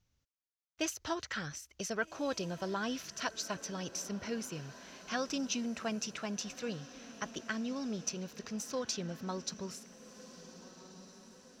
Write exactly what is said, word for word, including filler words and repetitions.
This podcast is a recording of a live Touch Satellite symposium held in June twenty twenty-three at the annual meeting of the Consortium of Multiple